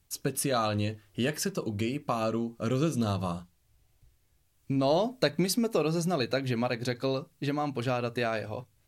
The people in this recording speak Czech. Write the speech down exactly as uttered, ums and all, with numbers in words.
Speciálně, jak se to u gay páru rozeznává? No, tak my jsme to rozeznali tak, že Marek řekl, že mám požádat já jeho.